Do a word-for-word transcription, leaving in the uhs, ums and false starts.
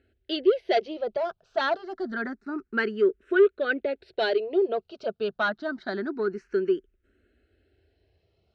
ఇది సజీవత, శారీరక దృఢత్వం మరియు ఫుల్ కాంటాక్ట్ స్పారింగ్ను నొక్కి చెప్పే పాఠ్యాంశాలను బోధిస్తుంది.